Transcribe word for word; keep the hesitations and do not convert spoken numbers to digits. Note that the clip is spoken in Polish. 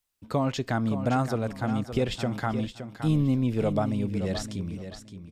kolczykami, bransoletkami, pierścionkami i innymi wyrobami jubilerskimi.